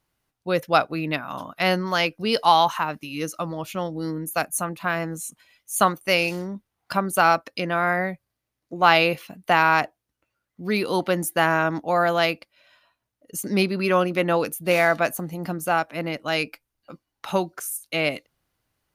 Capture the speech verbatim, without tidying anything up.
with what we know. And like, we all have these emotional wounds that sometimes something comes up in our life that reopens them, or like maybe we don't even know it's there, but something comes up and it like pokes it